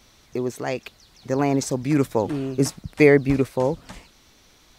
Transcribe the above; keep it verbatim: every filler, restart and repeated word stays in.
It was like the land is so beautiful. Mm. It's very beautiful.